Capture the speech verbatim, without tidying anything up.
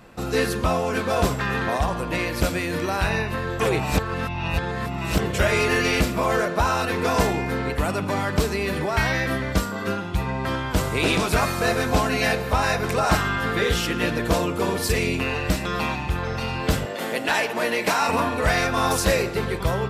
This motorboat, all the days of his life. Traded in for a pound of gold, he'd rather part with his wife. He was up every morning at five o'clock, fishing in the cold cold sea. At night when he got home, Grandma said, "Did you go